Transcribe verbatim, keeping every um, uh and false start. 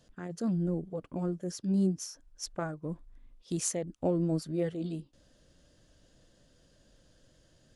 "I don't know what all this means, Spargo," he said almost wearily.